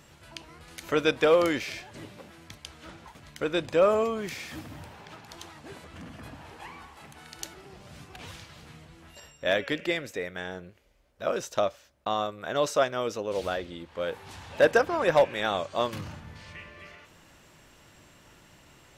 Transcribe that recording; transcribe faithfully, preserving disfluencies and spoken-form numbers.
For the Doge. For the Doge. Yeah, good games day, man. That was tough. Um, and also I know it was a little laggy, but that definitely helped me out. Um,